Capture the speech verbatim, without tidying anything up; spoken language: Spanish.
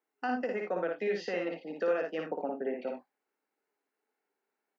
antes de convertirse en escritor a tiempo completo.